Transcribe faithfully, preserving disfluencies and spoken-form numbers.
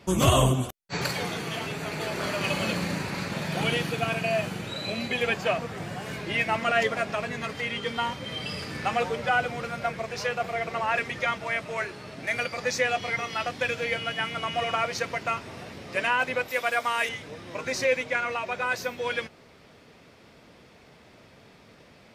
പോലീസുകാരുടെ മുമ്പിൽ വെച്ച് ഈ നമ്മളെ ഇവിടെ തടഞ്ഞു നിർത്തിയിരിക്കുന്ന നമ്മൾ കുഞ്ചാലുമൂട് നിന്നും പ്രതിഷേധ പ്രകടനം ആരംഭിക്കാൻ പോയപ്പോൾ നിങ്ങൾ പ്രതിഷേധ പ്രകടനം നടത്തരുത് എന്ന് ഞങ്ങൾ നമ്മളോട് ആവശ്യപ്പെട്ട ജനാധിപത്യപരമായി പ്രതിഷേധിക്കാനുള്ള അവകാശം പോലും